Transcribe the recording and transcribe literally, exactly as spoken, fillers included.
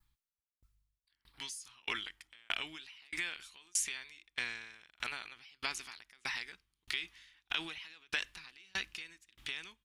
بص هقولك، آه، اول حاجه خالص يعني آه، انا انا بحب اعزف على كذا حاجه. اوكي. اول حاجه بدات عليها كانت البيانو.